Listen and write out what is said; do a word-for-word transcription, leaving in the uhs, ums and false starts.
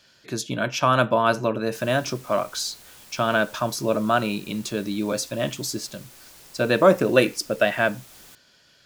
because, you know, China buys a lot of their financial products. China pumps a lot of money into the U S financial system. So they're both elites, but they have